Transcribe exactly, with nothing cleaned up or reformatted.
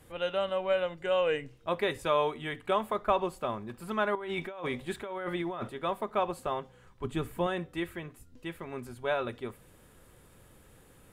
But I don't know where I'm going. Okay, so you're going for cobblestone. It doesn't matter where you go. You can just go wherever you want. You're going for cobblestone, but you'll find different different ones as well. Like you'll